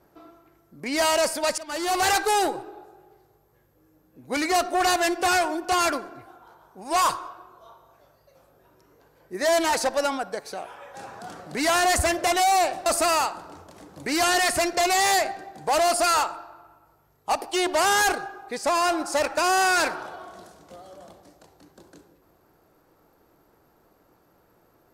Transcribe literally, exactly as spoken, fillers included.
BRS వశం అయ్యే వరకు గులిగ కూడా వెంట ఉంటాడు. వా ఇదే నా శపథం అధ్యక్ష. బీఆర్ఎస్ అంటేనే భరోసా, బీఆర్ఎస్ అంటేనే భరోసా. అబ్ కీ బార్ కిసాన్ సర్కార్.